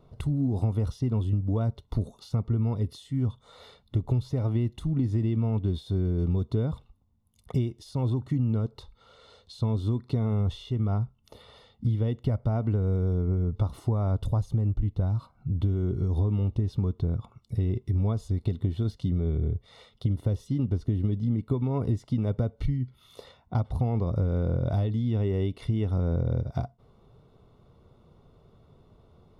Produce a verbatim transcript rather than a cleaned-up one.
tout renverser dans une boîte pour simplement être sûr de conserver tous les éléments de ce moteur, et sans aucune note, sans aucun schéma, il va être capable, euh, parfois trois semaines plus tard, de remonter ce moteur. Et, et moi, c'est quelque chose qui me, qui me fascine, parce que je me dis, mais comment est-ce qu'il n'a pas pu apprendre euh, à lire et à écrire euh, à